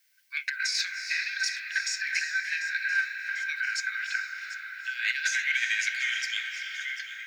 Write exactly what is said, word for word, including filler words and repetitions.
Und ganz zum Ende des Podcasts erklären wir, warum wir das gemacht haben. Ja, das ist eine gute Idee, so können wir das machen.